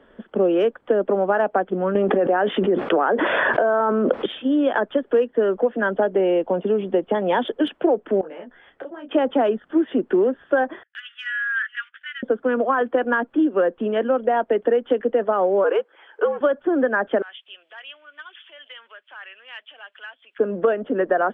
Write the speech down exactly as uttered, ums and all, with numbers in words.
proiect, promovarea patrimoniului între real și virtual, și acest proiect cofinanțat de Consiliul Județean Iași își propune tocmai ceea ce ai spus și tu, să să spunem, o alternativă tinerilor de a petrece câteva ore învățând în același timp. Dar e un alt fel de învățare, nu e acela clasic în băncile de la